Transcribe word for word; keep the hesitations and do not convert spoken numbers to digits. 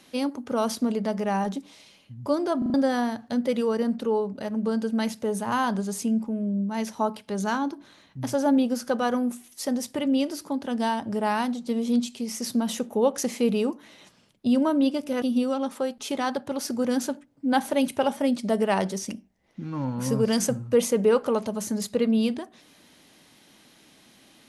tempo próximo ali da grade. Quando a banda anterior entrou, eram bandas mais pesadas, assim, com mais rock pesado. Essas amigas acabaram sendo espremidas contra a grade. Teve gente que se machucou, que se feriu. E uma amiga que era em Rio, ela foi tirada pelo segurança na frente, pela frente da grade, assim. O segurança Nossa. percebeu que ela estava sendo espremida